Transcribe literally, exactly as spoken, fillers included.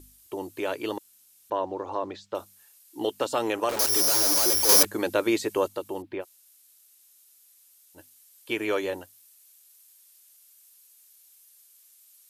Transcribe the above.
tuntia ilman vaamurhaamista, mutta sangen varmasti vähän vaille kolmekymmentäviisituhatta tuntia kirjojen